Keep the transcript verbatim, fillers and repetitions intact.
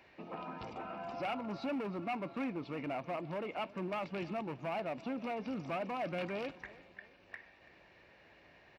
Sound of the cymbals at number three this week in our front forty, up from last week's number five, up two places. Bye bye, baby.